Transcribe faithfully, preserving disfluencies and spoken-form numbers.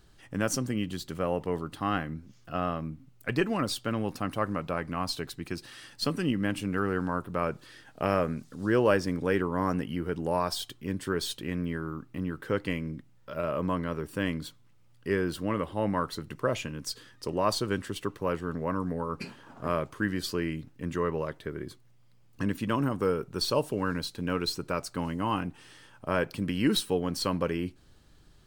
And that's something you just develop over time. Um, I did want to spend a little time talking about diagnostics, because something you mentioned earlier, Mark, about um, realizing later on that you had lost interest in your in your cooking, uh, among other things, is one of the hallmarks of depression. It's it's a loss of interest or pleasure in one or more uh, previously enjoyable activities. And if you don't have the the self-awareness to notice that that's going on, uh, it can be useful when somebody